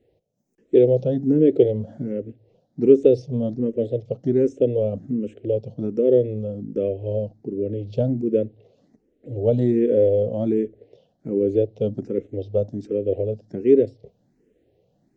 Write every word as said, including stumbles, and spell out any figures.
که ما تایید نمی کنیم. درست است مردم افغانستان فقیر هستند و مشکلات خود دارن، داها قربانی جنگ بودن، ولی حال وضعیت به طرف مثبت انشاءالله در حالت تغییر است.